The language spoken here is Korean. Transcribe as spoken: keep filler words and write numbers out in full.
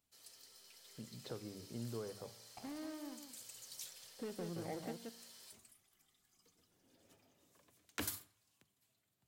저기 인도에서. 그래서 우리 어제